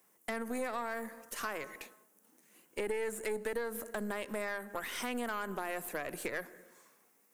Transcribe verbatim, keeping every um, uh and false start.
And we are tired. It is a bit of a nightmare. We're hanging on by a thread here.